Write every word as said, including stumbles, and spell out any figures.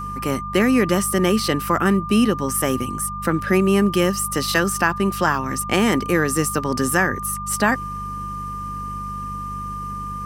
Market. They're your destination for unbeatable savings, from premium gifts to show-stopping flowers and irresistible desserts. Start